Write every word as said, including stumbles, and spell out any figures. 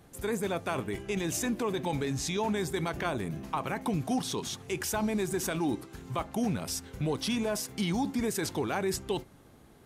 tres de la tarde en el Centro de Convenciones de McAllen. Habrá concursos, exámenes de salud, vacunas, mochilas y útiles escolares totalmente